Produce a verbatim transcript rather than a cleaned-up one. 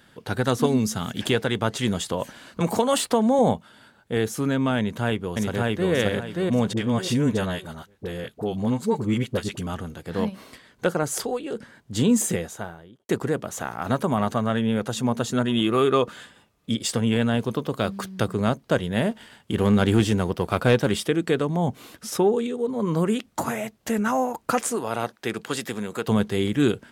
武田壮雲さん、行き当たりばっちりの人。でもこの人も、えー、数年前に大病されて、もう自分は死ぬんじゃないかなってこうものすごくビビった時期もあるんだけど、はい、だからそういう人生さ生きてくればさ、あなたもあなたなりに私も私なりにいろいろ人に言えないこととか屈託があったりね、いろんな理不尽なことを抱えたりしてるけども、そういうものを乗り越えてなおかつ笑っている、ポジティブに受け止めている